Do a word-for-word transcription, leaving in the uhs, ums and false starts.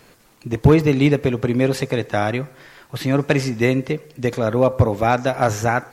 Depois de lida pelo primeiro secretário, o senhor presidente declarou aprovada as atas